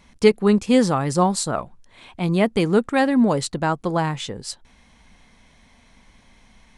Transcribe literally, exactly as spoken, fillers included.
Dick winked his eyes also, and yet they looked rather moist about the lashes.